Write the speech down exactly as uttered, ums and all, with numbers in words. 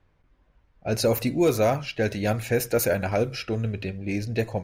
Als er auf die Uhr sah, stellte Jan fest, dass er eine halbe Stunde mit dem Lesen der